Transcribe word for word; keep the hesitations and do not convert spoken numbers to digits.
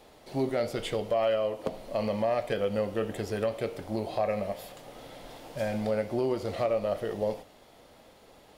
glue guns that you'll buy out on the market are no good because they don't get the glue hot enough. And when a glue isn't hot enough, it won't